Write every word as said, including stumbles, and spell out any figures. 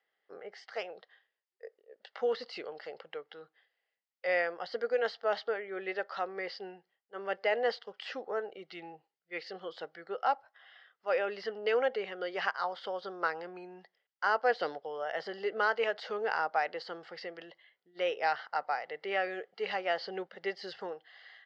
ekstremt øh, positiv omkring produktet. Øhm, og så begynder spørgsmålet jo lidt at komme med sådan, når, hvordan er strukturen i din virksomhed så bygget op? Hvor jeg jo ligesom nævner det her med, at jeg har outsourcet mange af mine arbejdsområder. Altså lidt meget af det her tunge arbejde, som for eksempel lagerarbejde. Det, er jo, det har jeg så nu på det tidspunkt